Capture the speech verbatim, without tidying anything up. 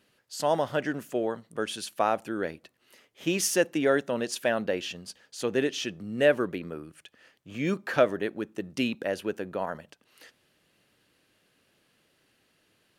Psalm one hundred four, verses five through eight. He set the earth on its foundations so that it should never be moved. You covered it with the deep as with a garment.